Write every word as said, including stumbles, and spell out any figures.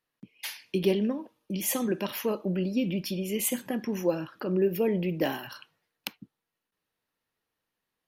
Également, il semble parfois oublier d'utiliser certains pouvoirs, comme le vol du dard.